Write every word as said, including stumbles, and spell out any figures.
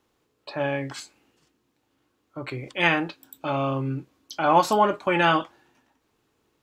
tags. Okay, and um, I also want to point out